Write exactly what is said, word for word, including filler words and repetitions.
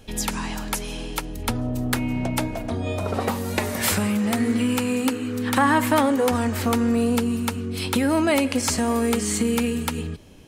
It's royalty. Finally, I found the one for me. You make it so easy.